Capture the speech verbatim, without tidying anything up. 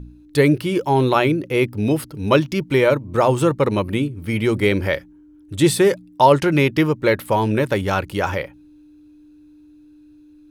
टेंकी online एक मुफ्त multiplayer browser पर मबनी वीडियो गेम है जिसे अल्टरनेटिव प्लेटफ़ॉर्म ने तैयार किया है।